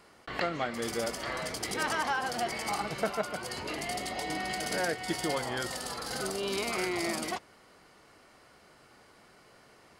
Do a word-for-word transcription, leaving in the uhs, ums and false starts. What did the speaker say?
A friend of mine made that. That's awesome. Eh, keep you on years. Yeah.